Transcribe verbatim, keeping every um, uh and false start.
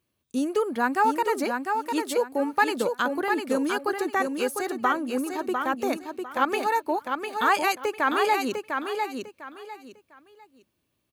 ᱤᱧ ᱫᱩᱧ ᱨᱟᱸᱜᱟᱣ ᱟᱠᱟᱱᱟ ᱡᱮ ᱠᱤᱪᱷᱩ ᱠᱳᱢᱯᱟᱱᱤ ᱫᱚ ᱟᱠᱚᱨᱮᱱ ᱠᱟᱹᱢᱤᱭᱟᱹ ᱠᱚ ᱪᱮᱛᱟᱱ ᱮᱥᱮᱨ ᱵᱟᱝ ᱜᱩᱱᱤᱵᱷᱟᱵᱤ ᱠᱟᱛᱮ ᱠᱟᱹᱢᱤᱦᱚᱨᱟ ᱠᱚ ᱟᱡ ᱟᱡᱛᱮ ᱠᱟᱹᱢᱤ ᱞᱟᱹᱜᱤᱫ